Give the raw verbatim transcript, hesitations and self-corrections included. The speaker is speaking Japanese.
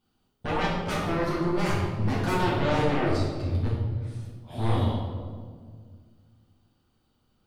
あ、これでね、なかなかやる味っていうね。はあ。